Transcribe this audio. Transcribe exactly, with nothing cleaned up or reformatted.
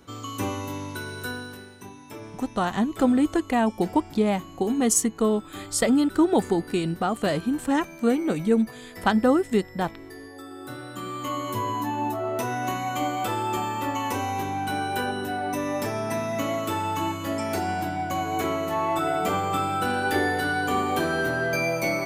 của Tòa án Công lý tối cao của quốc gia của Mexico sẽ nghiên cứu một vụ kiện bảo vệ hiến pháp với nội dung phản đối việc đặt